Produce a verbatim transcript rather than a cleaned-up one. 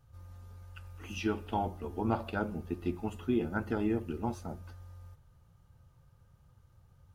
Plusieurs temples remarquables ont été construits à l'intérieur de l'enceinte.